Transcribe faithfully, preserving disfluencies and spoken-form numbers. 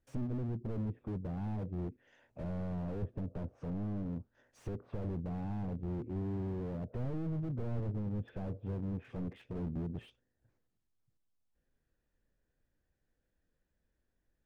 símbolo de promiscuidade, é, ostentação, sexualidade e até o uso de drogas em alguns casos de alguns funks proibidos.